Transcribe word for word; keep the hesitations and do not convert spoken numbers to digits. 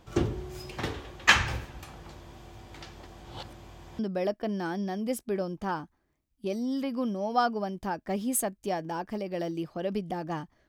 ಒಂದು ಬೆಳಕನ್ನ ನಂದಿಸ್ಬಿಡೋಂಥ, ಎಲ್ರಿಗೂ ನೋವಾಗುವಂಥ ಕಹಿ ಸತ್ಯ ದಾಖಲೆಗಳಲ್ಲಿ ಹೊರಬಿದ್ದಾಗ